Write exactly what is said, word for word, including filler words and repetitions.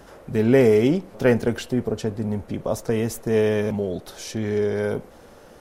de lei, trei virgulă șapte la sută din P I B. Asta este mult și